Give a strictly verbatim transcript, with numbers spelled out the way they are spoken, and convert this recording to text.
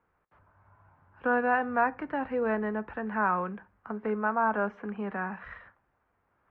Roedd e yma gyda rhywun yn y prynhawn, ond ddim am aros yn hirach.